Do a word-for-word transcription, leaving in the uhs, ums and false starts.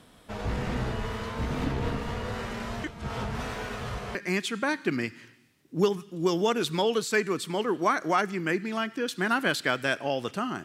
Answer back to me. Will, will what is molded say to its molder, why, why have you made me like this? Man, I've asked God that all the time.